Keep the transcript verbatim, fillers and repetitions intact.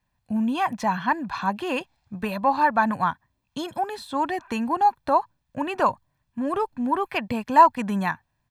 ᱩᱱᱤᱭᱟᱜ ᱡᱟᱦᱟᱱ ᱵᱷᱟᱜᱮ ᱵᱮᱣᱦᱟᱨ ᱵᱟᱹᱱᱩᱜᱼᱟ ᱾ ᱤᱧ ᱩᱱᱤ ᱥᱩᱨ ᱨᱮ ᱛᱮᱸᱜᱚᱱ ᱚᱠᱛᱚ ᱩᱱᱤ ᱫᱚ ᱢᱩᱨᱩᱠ ᱢᱩᱨᱩᱠᱼᱮ ᱰᱷᱮᱠᱞᱟᱣ ᱠᱤᱫᱤᱧᱟ ᱾